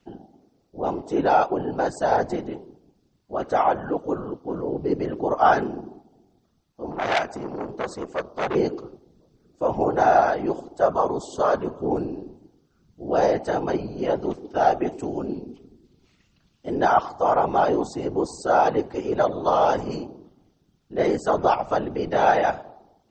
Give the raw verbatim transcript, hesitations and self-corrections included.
وامتلاء المساجد وتعلق القلوب بالقرآن. ثم يأتي منتصف الطريق، فهنا يختبر الصادقون ويتميز الثابتون. إن أخطر ما يصيب السالك إلى الله ليس ضعف البداية،